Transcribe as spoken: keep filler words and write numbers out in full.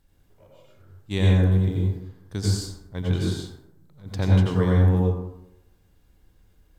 Yeah, maybe, because I just I tend to ramble